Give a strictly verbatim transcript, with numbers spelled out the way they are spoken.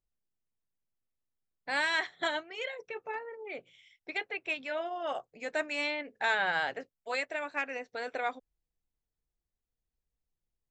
Ah, mira, qué padre. Fíjate que yo, yo también ah, des- voy a trabajar y después del trabajo